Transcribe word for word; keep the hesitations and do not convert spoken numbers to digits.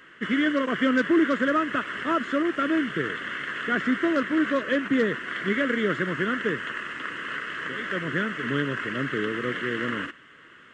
Recibiendo la ovación, el público se levanta absolutamente. Casi todo el público en pie. Miguel Ríos, emocionante. Bonito, emocionante. Muy emocionante, yo creo que, bueno...